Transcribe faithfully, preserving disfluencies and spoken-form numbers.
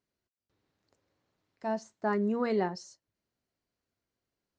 Castañuelas.